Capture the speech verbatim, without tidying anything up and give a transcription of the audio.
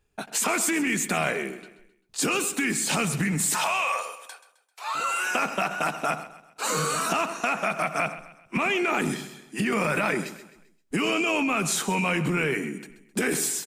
Sashimi style. Justice has been served. My knife, your life. You're no match for my blade. This